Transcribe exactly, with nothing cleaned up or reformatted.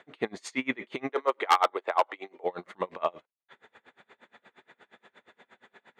can see the kingdom of God without being born from above.